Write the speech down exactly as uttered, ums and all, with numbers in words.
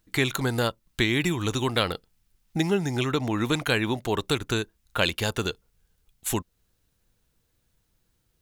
കേൾക്കുമെന്ന പേടിയുള്ളതുകൊണ്ടാണ് നിങ്ങൾ നിങ്ങളുടെ മുഴുവൻ കഴിവും പുറത്തെടുത്ത് കളിക്കാത്തത്. ഫുട്